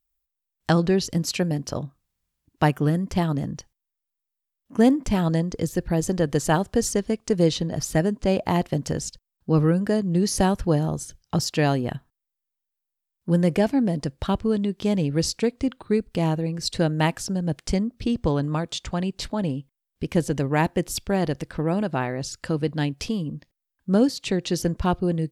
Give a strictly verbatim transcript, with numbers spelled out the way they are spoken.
Elders Instrumental by Glenn Townend. Glenn Townend is the president of the South Pacific Division of Seventh-day Adventist, Wahroonga, New South Wales, Australia. When the government of Papua New Guinea restricted group gatherings to a maximum of ten people in March twenty twenty because of the rapid spread of the coronavirus, COVID nineteen, most churches in Papua New